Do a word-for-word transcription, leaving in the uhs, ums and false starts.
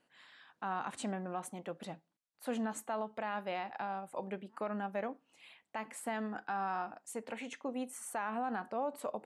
a v čem je mi vlastně dobře. Což nastalo právě v období koronaviru, tak jsem si trošičku víc sáhla na to, co